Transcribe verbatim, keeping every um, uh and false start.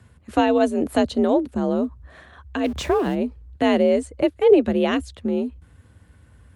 If I wasn't such an old fellow, I'd try, that is, if anybody asked me.